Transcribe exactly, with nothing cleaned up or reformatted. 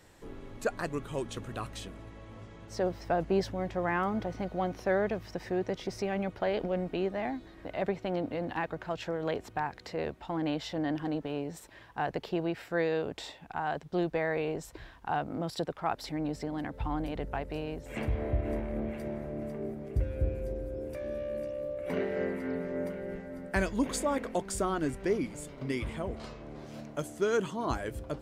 to agriculture production. So if uh, bees weren't around, I think one third of the food that you see on your plate wouldn't be there. Everything in, in agriculture relates back to pollination and honeybees, uh, the kiwi fruit, uh, the blueberries. Uh, most of the crops here in New Zealand are pollinated by bees. And it looks like Oksana's bees need help. A third hive